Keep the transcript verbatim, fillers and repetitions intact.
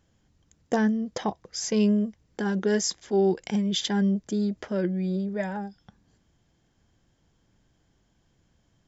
Tan Tock Seng Douglas Foo and Shanti Pereira